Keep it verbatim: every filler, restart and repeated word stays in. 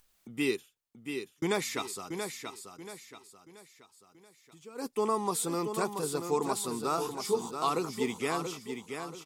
bir. bir. Günəş Şahzadəsi. Günəş Şahzadəsi. Günəş Şahzadəsi. Günəş Şahzadəsi. Ticarət donanmasının təptəzə formasında çox arıq bir gənc, bir gənc